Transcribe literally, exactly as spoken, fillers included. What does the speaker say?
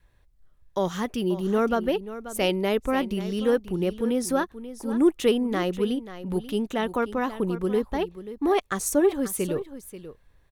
অহা তিনি দিনৰ বাবে চেন্নাইৰ পৰা দিল্লীলৈ পোনে পোনে যোৱা কোনো ট্ৰেইন নাই বুলি বুকিং ক্লাৰ্কৰ পৰা শুনিবলৈ পাই মই আচৰিত হৈছিলোঁ।